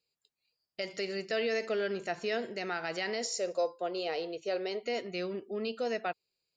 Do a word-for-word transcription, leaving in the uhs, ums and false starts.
El territorio de colonización de Magallanes se componía inicialmente de un único departamento.